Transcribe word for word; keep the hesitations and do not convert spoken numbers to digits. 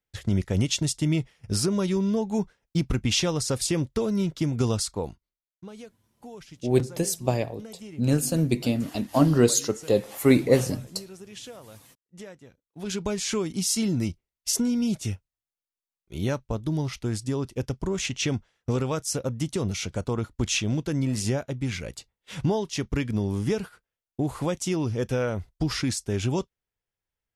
верхними конечностями за мою ногу и пропищала совсем тоненьким голоском. With this buyout, Nilsson became an unrestricted free agent. «Дядя, вы же большой и сильный, снимите!» Я подумал, что сделать это проще, чем вырываться от детеныша, которых почему-то нельзя обижать. Молча прыгнул вверх, ухватил это пушистое живот